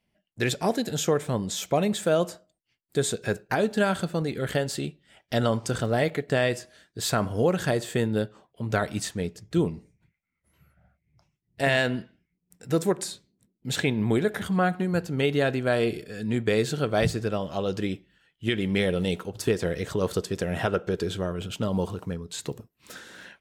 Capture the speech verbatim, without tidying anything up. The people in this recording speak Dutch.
Er is altijd een soort van spanningsveld tussen het uitdragen van die urgentie en dan tegelijkertijd de saamhorigheid vinden om daar iets mee te doen. En dat wordt misschien moeilijker gemaakt nu met de media die wij uh, nu bezigen. Wij zitten dan alle drie, jullie meer dan ik, op Twitter. Ik geloof dat Twitter een helleput is waar we zo snel mogelijk mee moeten stoppen.